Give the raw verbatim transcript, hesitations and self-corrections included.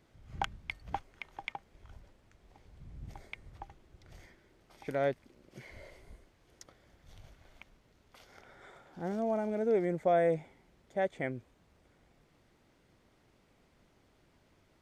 Should I? I don't know what I'm gonna do even if I catch him.